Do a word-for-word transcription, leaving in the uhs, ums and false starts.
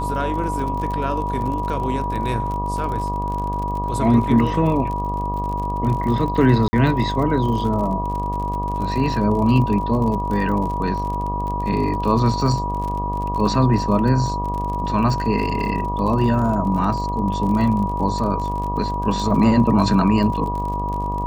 drivers de un teclado que nunca voy a tener, ¿sabes? O sea, o porque incluso, no... o incluso actualizaciones visuales, o sea, pues sí, se ve bonito y todo, pero pues eh, todas estas cosas visuales son las que todavía más consumen cosas, pues procesamiento, almacenamiento.